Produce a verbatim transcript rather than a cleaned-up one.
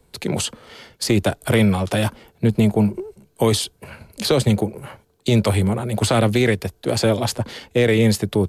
tutkimus siitä rinnalta. Ja nyt niin kuin olisi, se olisi niin kuin intohimona niin kuin saada viritettyä sellaista eri instituutioita